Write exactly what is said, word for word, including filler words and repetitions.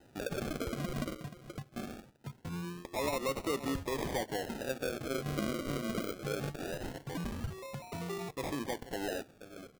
Alright, let's go do this circle. This is like the